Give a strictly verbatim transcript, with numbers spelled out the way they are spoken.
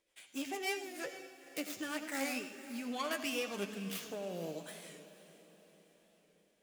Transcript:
Even if it's not great, you want to be able to control